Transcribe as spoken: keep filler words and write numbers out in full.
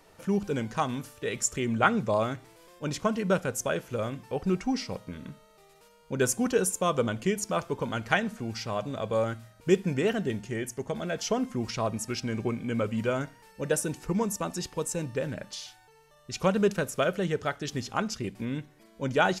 verflucht in einem Kampf, der extrem lang war, und ich konnte über Verzweifler auch nur Two-Shotten. Und das Gute ist zwar, wenn man Kills macht, bekommt man keinen Fluchschaden, aber mitten während den Kills bekommt man halt schon Fluchschaden zwischen den Runden immer wieder, und das sind fünfundzwanzig Prozent Damage. Ich konnte mit Verzweifler hier praktisch nicht antreten, und ja, ich